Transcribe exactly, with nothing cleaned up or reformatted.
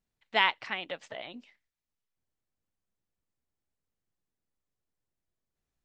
that kind of thing.